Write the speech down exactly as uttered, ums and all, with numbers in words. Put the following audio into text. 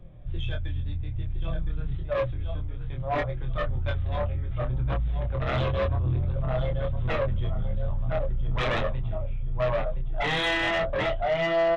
S'échapper du détecté plusieurs nouveaux incidents, la solution du traitement avec le temps vous percevez qu'il me semble de participer comme un changement dans les examens.